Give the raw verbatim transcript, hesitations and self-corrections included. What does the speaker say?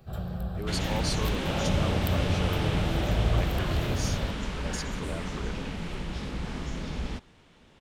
It was also the last album by Joe, Mike Kiss, S and collaborated.